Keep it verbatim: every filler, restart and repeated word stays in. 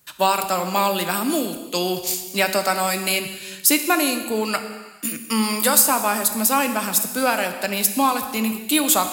vartalon malli vähän muuttuu. Ja tota noin, niin sit mä niin kun, mm, jossain vaiheessa, kun mä sain vähän sitä pyöreyttä, niin sit mua alettiin niin kiusaa